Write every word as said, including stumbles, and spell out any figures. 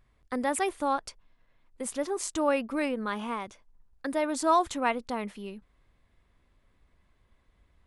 And as I thought, this little story grew in my head, and I resolved to write it down for you.